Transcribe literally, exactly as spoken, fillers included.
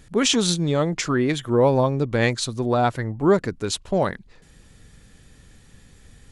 Bushes and young trees grow along the banks of the Laughing Brook at this point.